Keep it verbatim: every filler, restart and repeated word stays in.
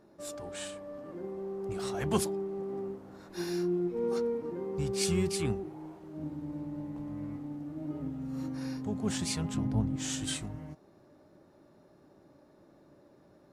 都是，你还不走？你接近我，不过是想找到你师兄。